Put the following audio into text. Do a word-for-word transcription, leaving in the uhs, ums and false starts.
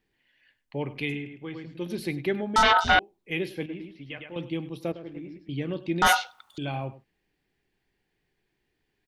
Porque, pues, entonces, ¿en qué momento eres feliz si ya todo el tiempo estás feliz y ya no tienes la